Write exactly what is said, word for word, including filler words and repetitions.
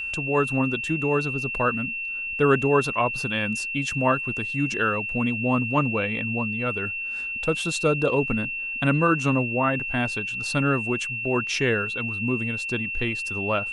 towards one of the two doors of his apartment. There were doors at opposite ends, each marked with a huge arrow pointing one one way and one the other. Touched the stud to open it, and emerged on a wide passage, the center of which bore chairs and was moving at a steady pace to the left.